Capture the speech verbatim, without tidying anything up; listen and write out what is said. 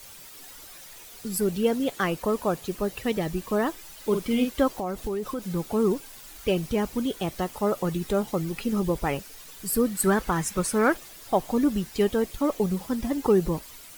যদি আমি আয়কৰ কৰ্তৃপক্ষই দাবী কৰা অতিৰিক্ত কৰ পৰিশোধ নকৰোঁ, তেন্তে আপুনি এটা কৰ অডিটৰ সন্মুখীন হ'ব পাৰে, য'ত যোৱা পাঁচ বছৰৰ সকলো বিত্তীয় তথ্যৰ অনুসন্ধান কৰিব।